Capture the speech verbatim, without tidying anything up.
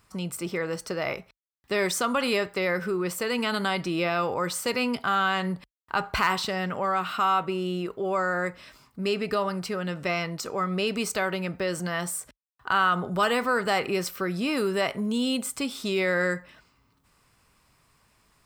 needs to hear this today. There's somebody out there who is sitting on an idea or sitting on a passion or a hobby, or maybe going to an event, or maybe starting a business, um, whatever that is for you, that needs to hear